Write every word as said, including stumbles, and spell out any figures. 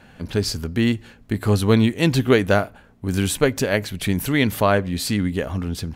in place of the b, because when you integrate that with respect to x between three and five, you see we get one hundred seventy.